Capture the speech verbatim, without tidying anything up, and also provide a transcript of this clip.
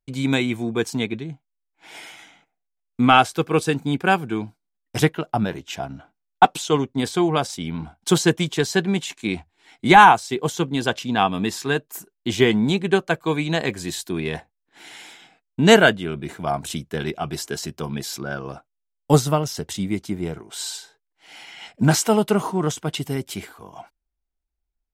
Vidíme ji vůbec někdy? Má stoprocentní pravdu, řekl Američan. Absolutně souhlasím. Co se týče sedmičky, já si osobně začínám myslet, že nikdo takový neexistuje. Neradil bych vám, příteli, abyste si to myslel. Ozval se přívětivě Rus. Nastalo trochu rozpačité ticho.